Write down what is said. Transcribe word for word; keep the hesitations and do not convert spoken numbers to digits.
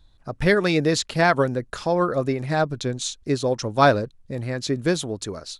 Apparently in this cavern, the color of the inhabitants is ultraviolet and hence invisible to us.